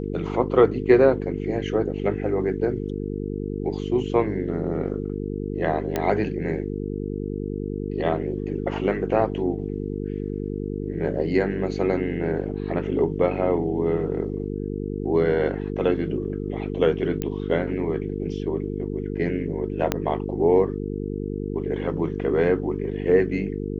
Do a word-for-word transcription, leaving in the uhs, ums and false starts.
الفترة دي كده كان فيها شوية أفلام حلوة جدا، وخصوصا آه، يعني عادل إمام. يعني الأفلام بتاعته من أيام مثلا آه، حنفي الأبهة و وحتى لا يطير حتى لا يطير الدخان والإنس وال- والجن واللعب مع الكبار والإرهاب والكباب والإرهابي.